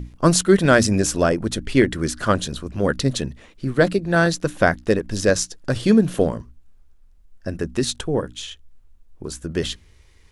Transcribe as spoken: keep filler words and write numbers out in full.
On scrutinizing this light, which appeared to his conscience with more attention, he recognized the fact that it possessed a human form, and that this torch was the bishop.